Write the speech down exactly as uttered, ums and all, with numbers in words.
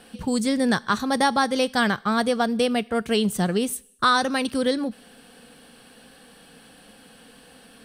ഭൂജിൽ നിന്ന് അഹമ്മദാബാദിലേക്കാണ് ആദ്യ വന്ദേ metro train service. ആറ് മണിക്കൂറിൽ